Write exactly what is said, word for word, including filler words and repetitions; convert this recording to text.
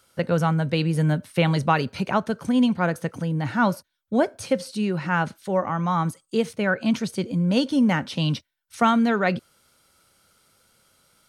that goes on the baby's and the family's body. Pick out the cleaning products that clean the house. What tips do you have for our moms if they are interested in making that change from their regular